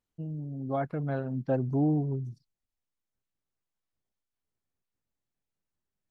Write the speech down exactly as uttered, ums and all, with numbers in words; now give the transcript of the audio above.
Watermelon, तरबूज।